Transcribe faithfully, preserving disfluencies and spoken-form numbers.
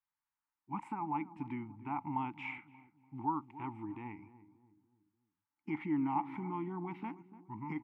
What's that like to do that much work every day? If you're not familiar with it, mm-hmm. it